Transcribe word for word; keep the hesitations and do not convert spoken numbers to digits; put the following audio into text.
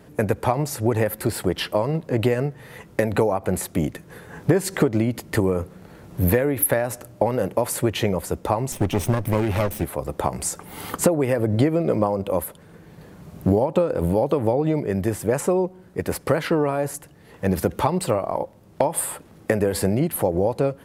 and the pumps would have to switch on again and go up in speed. This could lead to a very fast on and off switching of the pumps, which is not very healthy for the pumps. So we have a given amount of water, a water volume in this vessel, it is pressurized, and if the pumps are off and there's a need for water,